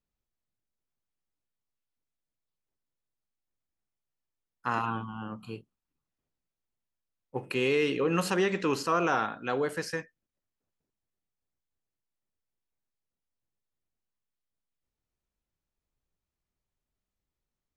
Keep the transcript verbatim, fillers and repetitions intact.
Ah, ok. Ok. Hoy no sabía que te gustaba la, la U F C.